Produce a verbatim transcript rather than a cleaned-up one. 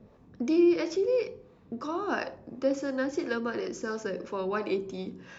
they actually got there's a Nasi Lemak that sells like for one eighty